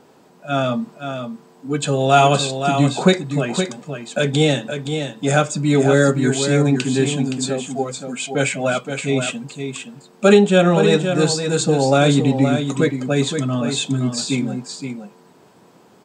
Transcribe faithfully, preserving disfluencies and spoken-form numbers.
um, um, which will allow which us will allow to do, us quick, to do placement. quick placement. Again, again, you have to be you aware of your ceiling conditions and so forth for special applications. But in general, but in general this, this will allow you to do quick placement on a smooth ceiling.